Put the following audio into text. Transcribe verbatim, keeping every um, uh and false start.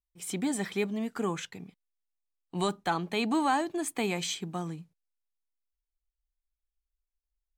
к себе за хлебными крошками. Вот там-то и бывают настоящие балы.